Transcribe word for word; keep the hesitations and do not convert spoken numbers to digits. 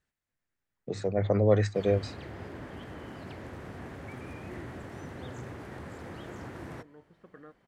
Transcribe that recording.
Pues están dejando varias tareas. Sí, no, no, no, no, no, no justo para nada.